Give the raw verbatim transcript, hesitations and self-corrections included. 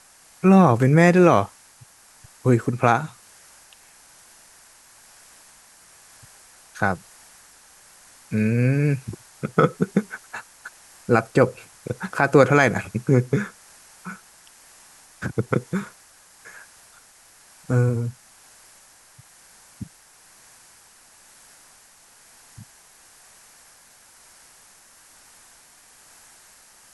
หรอเป็นแม่ด้วยเหรอเฮ้ยคุณพระครับอืมรับจบค่าตัวเท่าไหร่นะเออ